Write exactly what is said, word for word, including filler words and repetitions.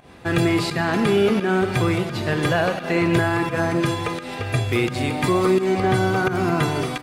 निशानी ना कोई छल्ला ते ना गानी पेजी कोई ना